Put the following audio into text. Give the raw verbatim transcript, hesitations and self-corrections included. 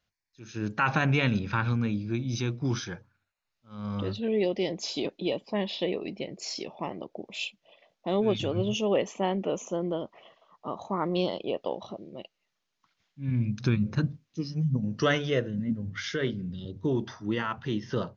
就是大饭店里发生的一个一些故事。对，嗯就是有点奇，也算是有一点奇幻的故事。反正我对，觉得就是韦斯安德森的呃画面也都很美。嗯，对，他就是那种专业的那种摄影的构图呀、配色，